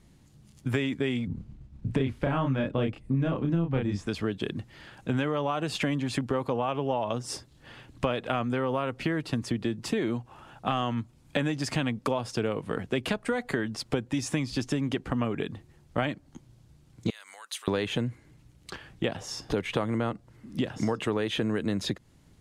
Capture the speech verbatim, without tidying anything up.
they they they found that like no nobody's this rigid, and there were a lot of strangers who broke a lot of laws, but um, there were a lot of Puritans who did too. Um, And they just kind of glossed it over. They kept records, but these things just didn't get promoted, right? Yeah, Mort's Relation. Yes. Is that what you're talking about? Yes. Mort's Relation, written in